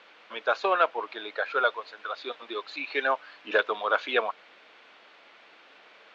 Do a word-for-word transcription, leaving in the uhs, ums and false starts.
metasona porque le cayó la concentración de oxígeno y la tomografía